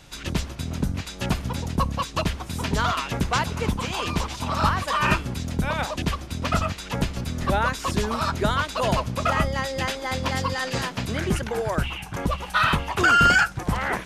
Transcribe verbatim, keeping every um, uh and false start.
Snog, badgadig, bazagig. Kasu goggle. La la la la la la la. Nimby sabor.